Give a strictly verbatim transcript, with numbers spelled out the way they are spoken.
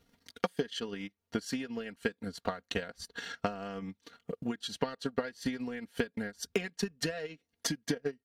officially the Sea and Land Fitness podcast, um, which is sponsored by Sea and Land Fitness. And today, today,